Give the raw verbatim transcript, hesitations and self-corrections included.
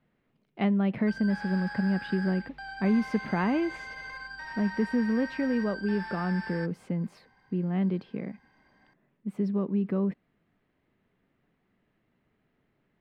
And like her cynicism was coming up. She's like, are you surprised? Like, this is literally what we've gone through since we landed here. This is what we go through.